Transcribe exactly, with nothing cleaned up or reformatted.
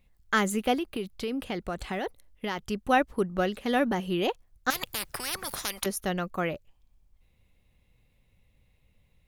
আজিকালি কৃত্ৰিম খেলপথাৰত ৰাতিপুৱাৰ ফুটবল খেলৰ বাহিৰে আন একোৱেই মোক সন্তুষ্ট নকৰে